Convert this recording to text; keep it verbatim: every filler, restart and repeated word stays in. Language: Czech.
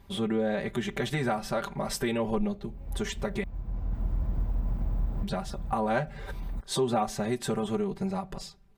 rozhoduje, jakože každý zásah má stejnou hodnotu, což tak je zásah, ale jsou zásahy, co rozhodují ten zápas.